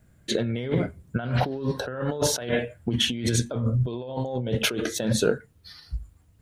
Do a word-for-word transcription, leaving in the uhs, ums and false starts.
a new, non-cooled thermal sight which uses a bolometric sensor.